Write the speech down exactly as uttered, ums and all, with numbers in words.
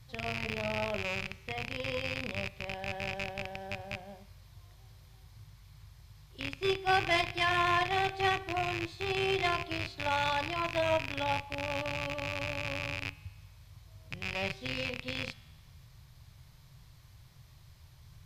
Csajjálom szegényeket. Iszik a betyára, csapon sír a kislány az ablakon. Ne sír, kis